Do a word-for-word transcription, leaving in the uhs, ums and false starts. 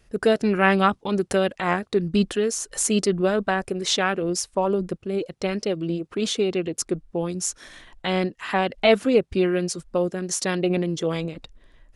The curtain rang up on the third act, and Beatrice, seated well back in the shadows, followed the play attentively, appreciated its good points, and had every appearance of both understanding and enjoying it.